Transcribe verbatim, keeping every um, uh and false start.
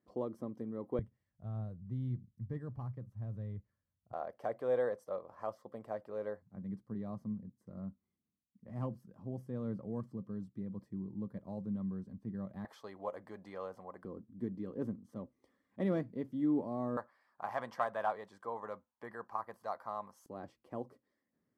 plug something real quick. Uh, the BiggerPockets has a uh, calculator. It's the house flipping calculator. I think it's pretty awesome. It's uh, it helps wholesalers or flippers be able to look at all the numbers and figure out actually what a good deal is and what a good good deal isn't. So anyway, if you are I uh, haven't tried that out yet, just go over to bigger pockets dot com slash kelk.